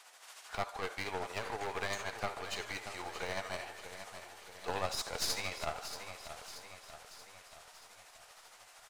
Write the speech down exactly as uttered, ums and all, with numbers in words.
Kako je bilo u njegovo vreme, tako će biti u vreme dolaska Sina.